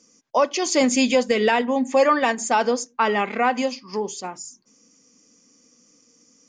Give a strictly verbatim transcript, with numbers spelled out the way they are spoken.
Ocho sencillos del álbum fueron lanzados a las radios rusas.